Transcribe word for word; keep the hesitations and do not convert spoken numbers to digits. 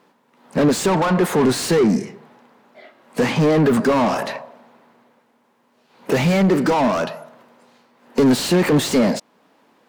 And it's so wonderful to see the hand of God. The hand of God in the circumstance